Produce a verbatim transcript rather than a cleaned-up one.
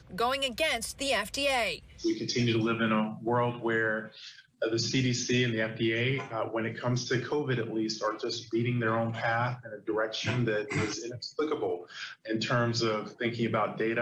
going against the F D A. We continue to live in a world where the C D C and the F D A, uh, when it comes to COVID at least, are just beating their own path in a direction that is inexplicable in terms of thinking about data.